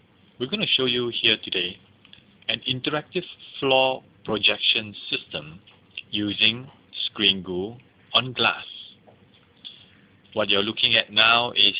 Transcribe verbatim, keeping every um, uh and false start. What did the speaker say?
We're going to show you here today an interactive floor projection system using ScreenGoo on glass. What you're looking at now is